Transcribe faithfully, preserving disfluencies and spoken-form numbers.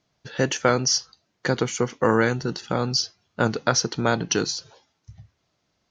hedge funds, catastrophe-oriented funds, and asset managers.